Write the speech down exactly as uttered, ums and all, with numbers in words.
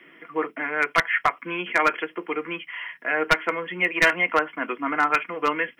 tak špatných, ale přesto podobných, tak samozřejmě výrazně klesne. To znamená, začnou velmi